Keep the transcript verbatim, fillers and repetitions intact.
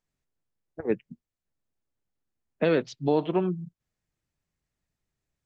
Evet, evet Bodrum